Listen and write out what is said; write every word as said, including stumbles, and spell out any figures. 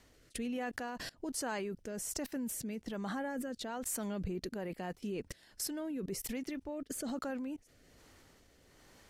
अस्ट्रेलियाका उच्च आयुक्त स्टेफन स्मिथ र महाराजा चार्ल्ससँग भेट गरेका थिए। सुनौ यो विस्तृत रिपोर्ट सहकर्मी